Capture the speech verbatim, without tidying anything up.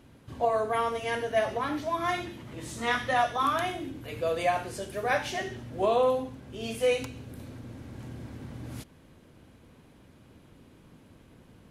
or around the end of that lunge line. You snap that line, they go the opposite direction. Whoa, easy.